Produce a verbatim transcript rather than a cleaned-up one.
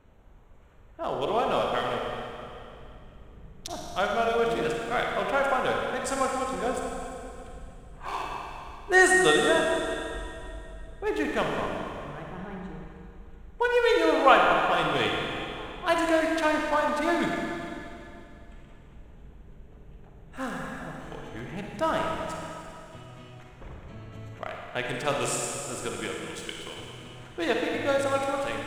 Oh, what do I know apparently? Oh, I have no idea where she is. Alright, I'll try to find her. Thanks so much for watching, guys. There's Lydia! Where'd you come from? Right behind you. What do you mean you're right behind me? I had to go try and find you. I thought you had died. Right, I can tell this is going to be a little stressful. But yeah, thank you guys so much for watching.